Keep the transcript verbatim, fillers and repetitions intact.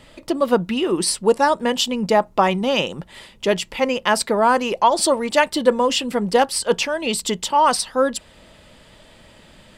victim of abuse without mentioning Depp by name. Judge Penny Ascarati also rejected a motion from Depp's attorneys to toss Heard's